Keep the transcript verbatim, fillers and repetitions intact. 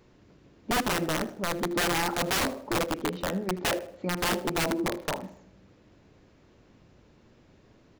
These members who have diploma above qualification reflect Singapore's evolving workforce.